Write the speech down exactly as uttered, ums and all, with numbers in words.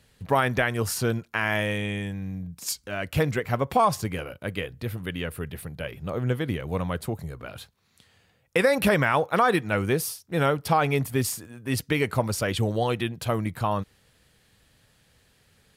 Bryan Danielson and uh, Kendrick have a pass together. Again, different video for a different day. Not even a video. What am I talking about? It then came out, and I didn't know this, you know, tying into this this bigger conversation. Well, why didn't Tony Khan